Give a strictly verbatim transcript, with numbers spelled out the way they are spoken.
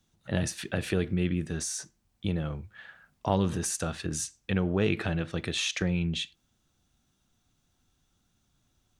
And I, I feel like maybe this, you know, all of this stuff is in a way kind of like a strange